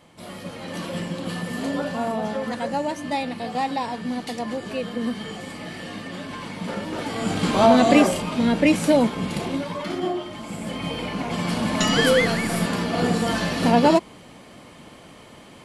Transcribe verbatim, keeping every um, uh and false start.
Oh, nakagawas dahil nakagala ang mga taga-bukid. Mga pris, mga priso. Nakagawas.